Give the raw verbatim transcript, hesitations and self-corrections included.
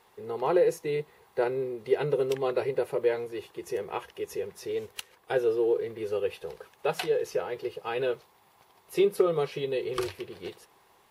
normale S D, dann die anderen Nummern dahinter verbergen sich G C M acht, G C M zehn, also so in diese Richtung. Das hier ist ja eigentlich eine zehn Zoll Maschine, ähnlich wie die G C.